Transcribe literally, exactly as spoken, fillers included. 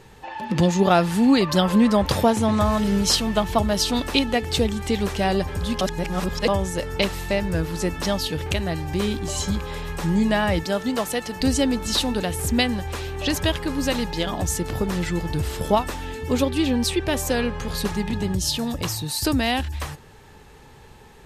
Bonjour à vous et bienvenue dans trois en un, l'émission d'information et d'actualité locale du quatorze F M. Vous êtes bien sur Canal B, ici Nina, et bienvenue dans cette deuxième édition de la semaine. J'espère que vous allez bien en ces premiers jours de froid. Aujourd'hui, je ne suis pas seule pour ce début d'émission et ce sommaire.